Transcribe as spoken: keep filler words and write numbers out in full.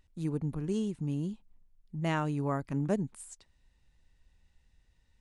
You wouldn't believe me. Now you are convinced.